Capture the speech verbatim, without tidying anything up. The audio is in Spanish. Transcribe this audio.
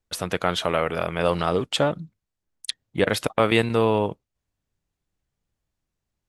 Bastante cansado, la verdad. Me he dado una ducha y ahora estaba viendo